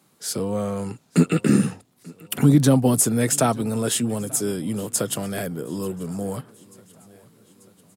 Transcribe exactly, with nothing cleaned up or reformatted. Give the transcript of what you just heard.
So um, we could jump on to the next topic unless you wanted to, you know, touch on that a little bit more.